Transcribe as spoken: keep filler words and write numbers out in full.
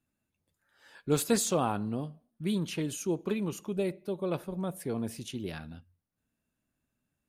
Lo stesso anno vince il suo primo scudetto con la formazione siciliana.